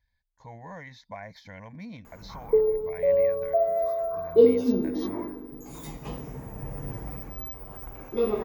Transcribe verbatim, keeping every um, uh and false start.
coerced by external means, by the sword, or by any other uh, means of that sort.